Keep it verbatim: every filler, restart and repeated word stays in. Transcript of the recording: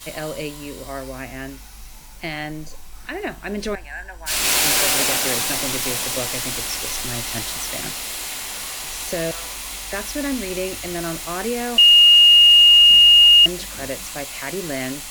L A U R Y N. And I don't know, I'm enjoying it. I don't know why I'm not able to get through it. It's nothing to do with the book. I think it's just my attention span. So that's what I'm reading. And then on audio, End Credits by Patty Lynn.